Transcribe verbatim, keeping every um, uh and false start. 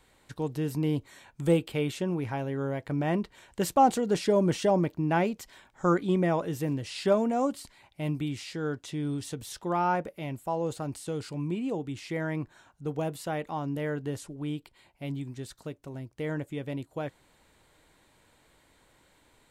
Disney Vacation. We highly recommend. The sponsor of the show, Michelle McKnight, her email is in the show notes, and be sure to subscribe and follow us on social media. We'll be sharing the website on there this week, and you can just click the link there. And if you have any questions,